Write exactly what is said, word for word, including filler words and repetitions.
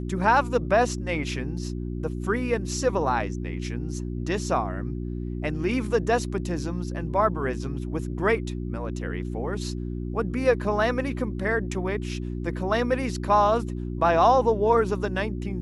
To have the best nations, the free and civilized nations, disarm, and leave the despotisms and barbarisms with great military force, would be a calamity compared to which the calamities caused by all the wars of the nineteenth